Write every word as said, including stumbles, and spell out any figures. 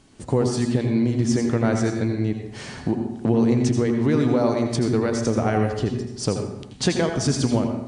Of course, you can MIDI synchronize it, and it will integrate really well into the rest of the I R A Kit. So check out the System one.